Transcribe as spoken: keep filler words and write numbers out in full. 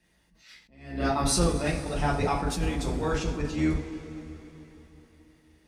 And uh, I'm so thankful to have the opportunity to worship with you.